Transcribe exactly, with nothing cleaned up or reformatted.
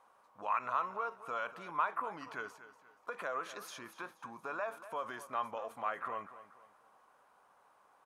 one hundred thirty micrometers. The carriage is shifted to the left for this number of micron.